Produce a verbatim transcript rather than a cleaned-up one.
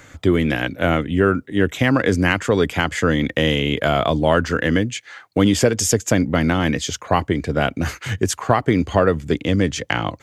doing that. Uh, your your camera is naturally capturing a uh, a larger image. When you set it to sixteen by nine, it's just cropping to that. It's cropping part of the image out.